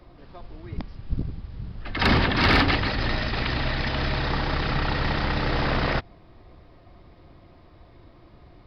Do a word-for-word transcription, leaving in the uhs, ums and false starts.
in a couple of weeks.